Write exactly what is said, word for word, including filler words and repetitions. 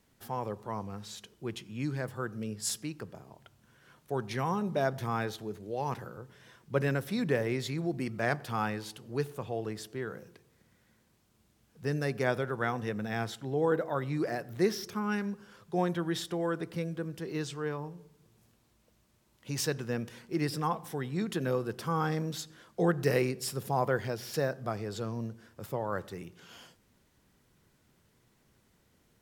Father promised, which you have heard me speak about. For John baptized with water, but in a few days you will be baptized with the Holy Spirit." Then they gathered around him and asked, "Lord, are you at this time going to restore the kingdom to Israel?" He said to them, "It is not for you to know the times or dates the Father has set by his own authority,